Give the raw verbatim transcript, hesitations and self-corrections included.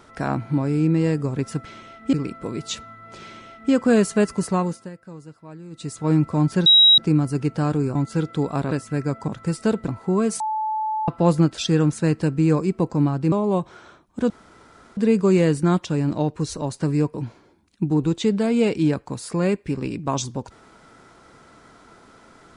Moje ime je Gorica Filipović. Iako je svetsku slavu stekao zahvaljujući svojim koncertima za gitaru i koncertu, a pre svega orkestar Aranjuez, a poznat širom sveta bio i po komadima solo, Rodrigo je značajan opus ostavio, budući da je, iako slep ili baš zbog